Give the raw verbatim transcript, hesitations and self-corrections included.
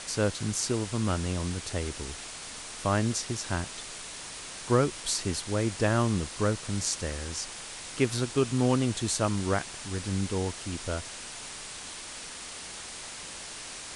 certain silver money on the table, finds his hat, gropes his way down the broken stairs, gives a good morning to some rat-ridden doorkeeper,